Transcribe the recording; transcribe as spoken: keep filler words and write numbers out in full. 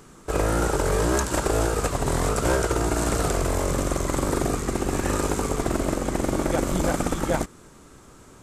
Figa, figa, figa.